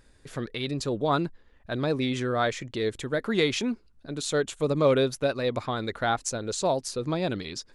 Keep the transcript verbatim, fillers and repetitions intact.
From eight until one, and my leisure I should give to recreation, and to search for the motives that lay behind the crafts and assaults of my enemies.